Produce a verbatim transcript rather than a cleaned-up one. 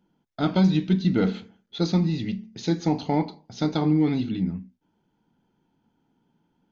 Impasse du Petit Boeuf, soixante-dix-huit, sept cent trente Saint-Arnoult-en-Yvelines